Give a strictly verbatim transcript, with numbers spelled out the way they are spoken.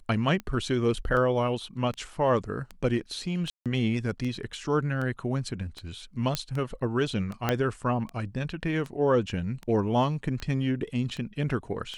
I might pursue those parallels much farther, but it seems to me that these extraordinary coincidences must have arisen either from identity of origin or long-continued ancient intercourse,